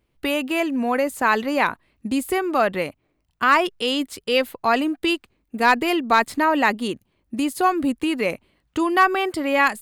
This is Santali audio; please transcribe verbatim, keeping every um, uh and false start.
ᱯᱮᱜᱮᱞ ᱢᱚᱲᱮ ᱥᱟᱞ ᱨᱮᱭᱟᱜ ᱰᱤᱥᱮᱢᱵᱚᱨ ᱨᱮ ᱟᱭ ᱮᱭᱤᱪ ᱮᱯᱷ ᱚᱞᱤᱢᱯᱤᱠ ᱜᱟᱫᱮᱞ ᱵᱟᱪᱷᱱᱟᱣ ᱞᱟᱹᱜᱤᱫ ᱫᱤᱥᱚᱢ ᱵᱷᱤᱛᱤᱨ ᱨᱮ ᱴᱩᱨᱱᱟᱢᱮᱱᱴ ᱨᱮᱭᱟᱜ